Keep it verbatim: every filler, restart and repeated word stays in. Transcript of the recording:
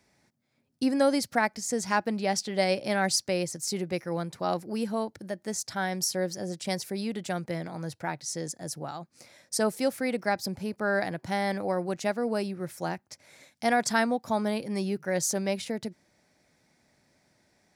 Even though these practices happened yesterday in our space at Studebaker one twelve, we hope that this time serves as a chance for you to jump in on those practices as well. So feel free to grab some paper and a pen or whichever way you reflect, and our time will culminate in the Eucharist, so make sure to